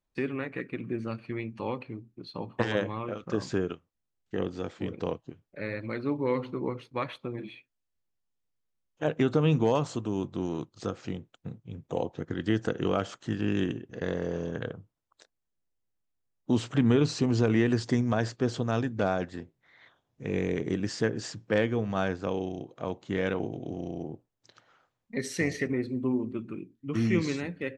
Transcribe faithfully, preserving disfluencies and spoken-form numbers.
Terceiro, né? Que é aquele desafio em Tóquio, o pessoal fala É, mal é e o tal. terceiro, que é o desafio em Pô, Tóquio. é, mas eu gosto, eu gosto bastante. Cara, eu também gosto do, do desafio em, em Tóquio, acredita? Eu acho que é, os primeiros filmes ali eles têm mais personalidade. É, eles se, se pegam mais ao, ao que era o, o- Essência mesmo do, do, do, do filme, isso. né? Que é